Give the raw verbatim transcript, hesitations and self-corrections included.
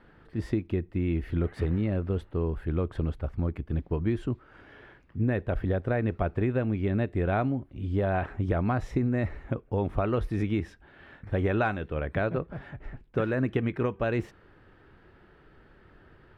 και τη φιλοξενία εδώ στο φιλόξενο σταθμό και την εκπομπή σου. Ναι, τα Φιλιατρά είναι η πατρίδα μου, η γενέτειρά μου. Για, για μας είναι ο ομφαλός της γης. Θα γελάνε τώρα κάτω. Το λένε και μικρό Παρίσι.